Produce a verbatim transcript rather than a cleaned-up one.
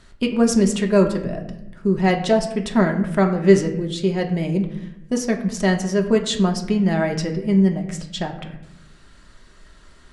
It was Mister Gotobed, who had just returned from a visit which he had made, the circumstances of which must be narrated in the next chapter.